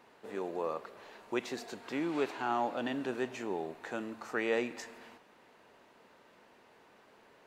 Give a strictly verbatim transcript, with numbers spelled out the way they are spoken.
of your work, which is to do with how an individual can create